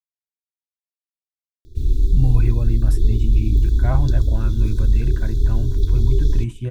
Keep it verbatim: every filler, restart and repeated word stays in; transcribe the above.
morreu ali no acidente de de carro, né, com a noiva dele, cara, então foi muito triste.